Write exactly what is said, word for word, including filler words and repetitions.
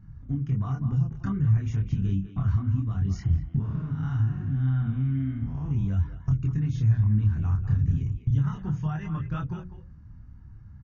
उनके बाद बहुत कम रिहाइश रखी गई और हम ही वारिस हैं। और कितने शहर हमने हलाक कर दिए। यहाँ कुफ्फारे मक्का को